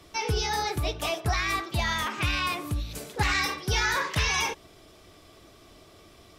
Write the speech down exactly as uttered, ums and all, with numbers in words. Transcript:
Music and clap your hands, clap your hands.